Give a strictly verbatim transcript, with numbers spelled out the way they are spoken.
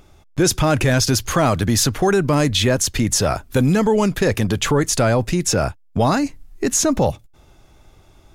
This podcast is proud to be supported by Jets Pizza, the number one pick in Detroit-style pizza. Why? It's simple.